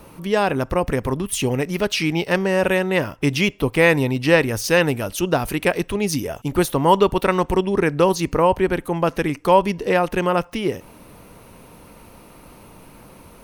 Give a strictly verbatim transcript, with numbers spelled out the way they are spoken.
avviare la propria produzione di vaccini M R N A. Egitto, Kenya, Nigeria, Senegal, Sudafrica e Tunisia. In questo modo potranno produrre dosi proprie per combattere il Covid e altre malattie.